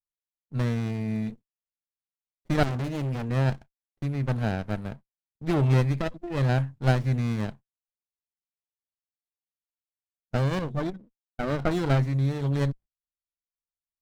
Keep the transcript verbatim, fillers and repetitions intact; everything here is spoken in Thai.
ในที่เราได้ยินกันเนี่ยที่มีปัญหากันนะอยู่โรงเรียนที่ใกล้พี่นะราชินีอ่ะเออเขาอยู่เออเขาอยู่ราชินีโรงเรียน